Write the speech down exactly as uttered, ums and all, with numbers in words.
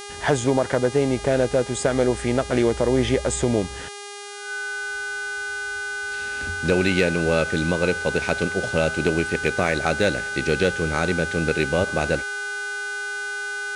حجز مركبتين كانتا تستعمل في نقل وترويج السموم. دوليا وفي المغرب فضيحة أخرى تدوي في قطاع العدالة، احتجاجات عارمة بالرباط بعد